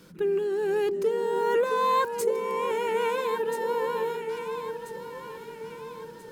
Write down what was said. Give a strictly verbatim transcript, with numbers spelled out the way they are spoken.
Bleu de la terre.